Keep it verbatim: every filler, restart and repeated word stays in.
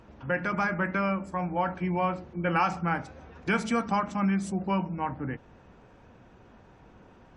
better by better from what he was in the last match. Just your thoughts on his superb not today.